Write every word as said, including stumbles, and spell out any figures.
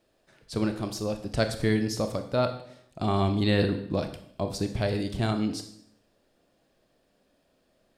So when it comes to like the tax period and stuff like that, um, you need to like obviously pay the accountants